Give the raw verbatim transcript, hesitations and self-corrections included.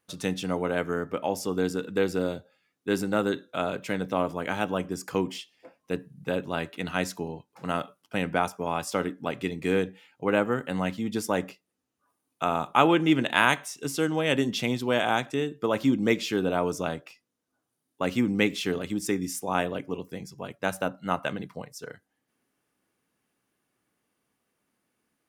attention or whatever. But also there's a there's a there's another uh, train of thought of like I had like this coach that that like in high school when I was playing basketball, I started like getting good or whatever, and like he would just like uh, I wouldn't even act a certain way. I didn't change the way I acted, but like he would make sure that I was like. Like he would make sure, like he would say these sly, like little things of like, that's that not that many points, sir.